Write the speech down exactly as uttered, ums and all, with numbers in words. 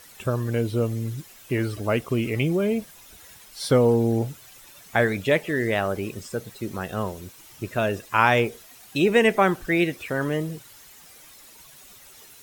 determinism is likely anyway. So I reject your reality and substitute my own, because I, even if I'm predetermined,